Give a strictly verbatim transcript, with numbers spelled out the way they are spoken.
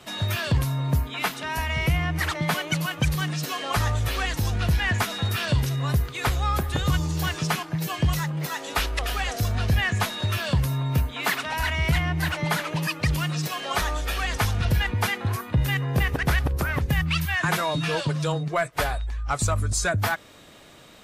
I know I'm dope, but don't wet that. I've suffered setback.